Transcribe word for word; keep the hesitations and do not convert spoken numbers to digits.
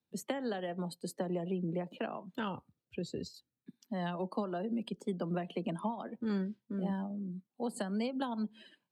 beställare måste ställa rimliga krav. Ja, precis. Och kolla hur mycket tid de verkligen har. Mm, mm. Och sen ibland